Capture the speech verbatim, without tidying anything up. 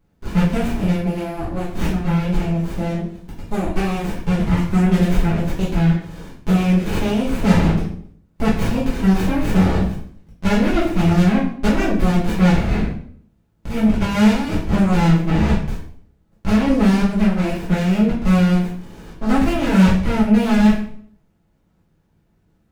At this area was provided for us an assignment for the speaker, and they said, but it's a person. I'm not a failure, I'm a good player. And I love that. I love the refrain of looking at, oh man,